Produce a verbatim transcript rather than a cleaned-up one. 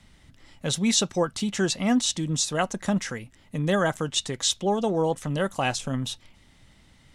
as we support teachers and students throughout the country in their efforts to explore the world from their classrooms